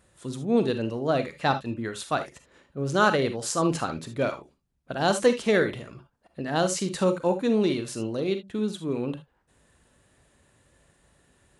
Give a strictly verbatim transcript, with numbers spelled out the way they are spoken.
was wounded in the leg at Captain Beer's fight, and was not able some time to go. But as they carried him, and as he took oaken leaves and laid to his wound,